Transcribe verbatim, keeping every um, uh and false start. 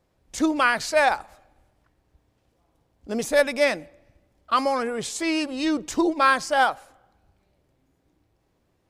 to myself. Let me say it again. I'm going to receive you to myself.